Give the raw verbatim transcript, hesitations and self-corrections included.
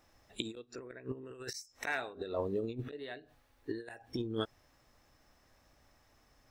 y otro gran número de estados de la Unión Imperial, Latinoamérica